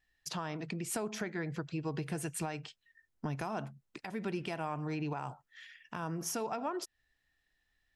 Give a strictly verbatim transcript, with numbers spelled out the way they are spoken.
time, it can be so triggering for people because it's like, my God, everybody get on really well. Um, so I want